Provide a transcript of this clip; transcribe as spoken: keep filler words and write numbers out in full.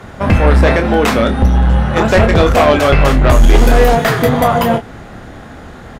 For second motion, in technical foul on Brownlee.